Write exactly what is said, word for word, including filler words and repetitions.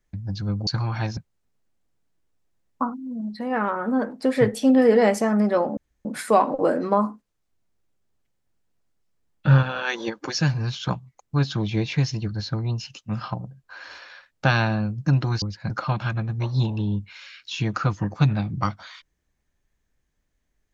那这个最后还是哦，这样啊，那就是听着有点像那种爽文吗？呃也不是很爽，不过主角确实有的时候运气挺好的，但更多时候才靠他的那个毅力去克服困难吧。